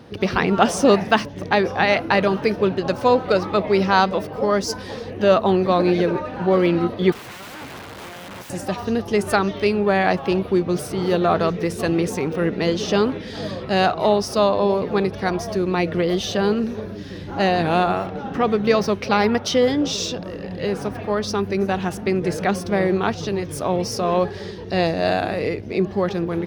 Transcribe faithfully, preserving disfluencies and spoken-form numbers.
behind us, so that I, I, I don't think will be the focus, but we have of course the ongoing war in Ukraine. It's definitely something where I think we will see a lot of this and misinformation. Uh, also when it comes to migration, uh, probably also climate change is of course something that has been discussed very much, and it's also uh, important when